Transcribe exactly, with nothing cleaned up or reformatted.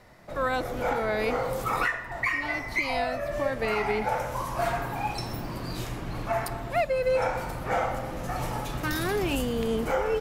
Respiratory. No chance. Poor baby. Hi, baby. Hi.